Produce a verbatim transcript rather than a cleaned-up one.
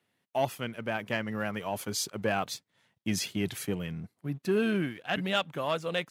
often about gaming around the office about is here to fill in. We do. Add me up, guys, on X.